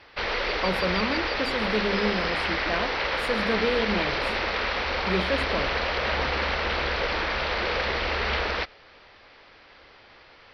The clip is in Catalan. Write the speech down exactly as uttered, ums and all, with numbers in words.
El fenomen que s'esdevenia a la ciutat s'esdevé a Metz, i això és tot.